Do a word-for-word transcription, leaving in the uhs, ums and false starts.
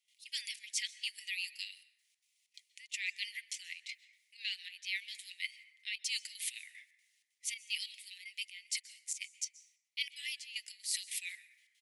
He will never tell me whither you go." The dragon replied, "Well, my dear old woman, I do go far." Then the old woman began to coax it. "And why do you go so far?"